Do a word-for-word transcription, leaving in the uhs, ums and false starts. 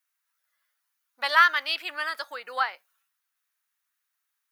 เบลล่ามานี่พิมพ์แล้วเราจะคุยด้วย